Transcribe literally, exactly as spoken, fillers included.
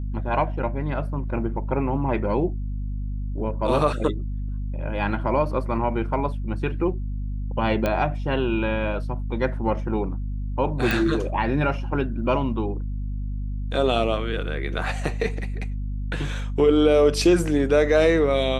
ما تعرفش رافينيا اصلا كانوا بيفكروا ان هم هيبيعوه وخلاص اه. هي... يعني خلاص اصلا هو بيخلص في مسيرته وهيبقى افشل آه، صفقه جت في برشلونه. هوب بي... عايزين يرشحوا له البالون دور. يا نهار ابيض يا جدعان. وال- وتشيزني ده جاي